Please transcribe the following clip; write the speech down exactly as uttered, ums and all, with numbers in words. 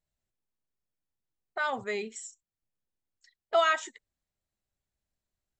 Talvez. Eu acho que